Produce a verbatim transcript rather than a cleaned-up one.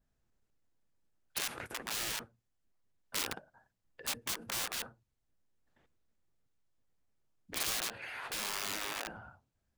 حفرة البحر، الدبابة، بشرفها